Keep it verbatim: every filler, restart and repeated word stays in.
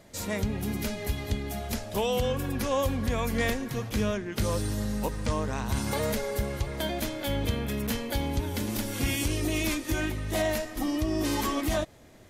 돈도 명예도 별것 없더라. 힘이 들 때 부르면